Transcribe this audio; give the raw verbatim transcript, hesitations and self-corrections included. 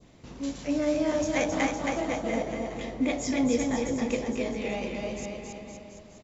Yeah, yeah, I, I, I, I, that, that's when they started to get together, right?